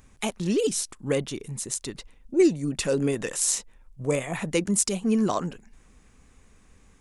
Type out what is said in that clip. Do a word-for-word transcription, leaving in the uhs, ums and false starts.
At least, Reggie insisted, will you tell me this? Where have they been staying in London?